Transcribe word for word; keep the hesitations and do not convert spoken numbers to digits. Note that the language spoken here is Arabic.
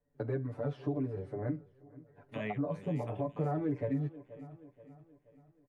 اداب ما فيهاش شغل زي زمان. ايوه فانا اصلا ايوه ما صح. بفكر اعمل كارير